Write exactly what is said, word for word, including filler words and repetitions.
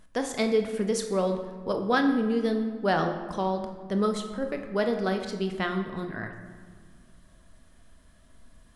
Thus ended for this world what one who knew them well called the most perfect wedded life to be found on earth.